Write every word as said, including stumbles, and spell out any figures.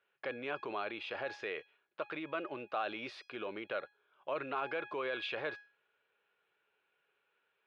کنیا کماری شہر سے تقریباً انتالیس کلومیٹر اور ناگرکوئل شہر